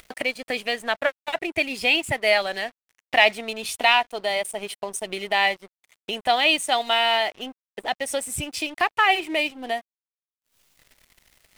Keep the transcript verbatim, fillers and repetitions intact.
acredita, às vezes, na própria inteligência dela, né? Para administrar toda essa responsabilidade. Então é isso, é uma... a pessoa se sentir incapaz mesmo, né?